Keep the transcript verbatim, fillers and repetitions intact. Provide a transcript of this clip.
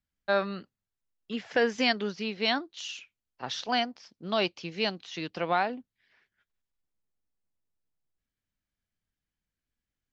E fazendo os eventos, está excelente. Noite, eventos e o trabalho.